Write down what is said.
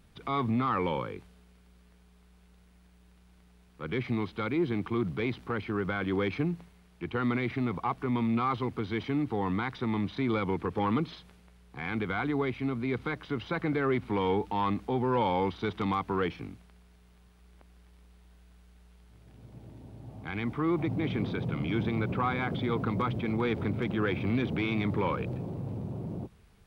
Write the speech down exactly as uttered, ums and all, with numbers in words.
of Narloy. Additional studies include base pressure evaluation, determination of optimum nozzle position for maximum sea level performance, and evaluation of the effects of secondary flow on overall system operation. An improved ignition system using the triaxial combustion wave configuration is being employed.